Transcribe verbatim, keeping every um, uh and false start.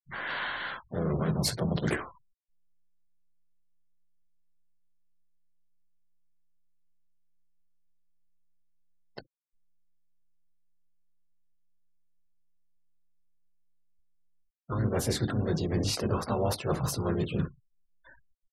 Euh, ouais, non, c'est pas mon truc. Oui, bah, c'est ce que tout le monde m'a dit. Il m'a dit, si t'adores Star Wars, tu vas forcément aimer Dune.